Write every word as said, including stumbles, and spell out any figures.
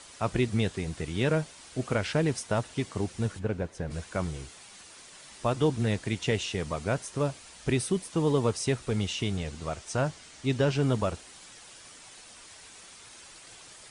а предметы интерьера украшали вставки крупных драгоценных камней. Подобное кричащее богатство присутствовало во всех помещениях дворца и даже на борту.